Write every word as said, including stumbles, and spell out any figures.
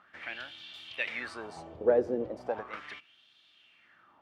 printer that uses resin instead of ink to